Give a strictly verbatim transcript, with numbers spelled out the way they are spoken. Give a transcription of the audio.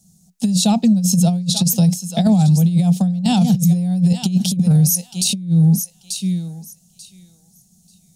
the shopping list is always just like, Erwan, what do you got for me now? Because yeah, they are the yeah, gatekeepers to, to,